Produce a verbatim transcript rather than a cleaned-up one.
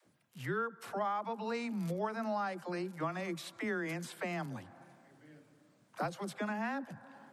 you're probably more than likely going to experience family. That's what's going to happen.